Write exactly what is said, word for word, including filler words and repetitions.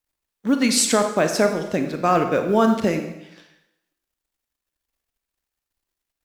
really struck by several things about it, but one thing,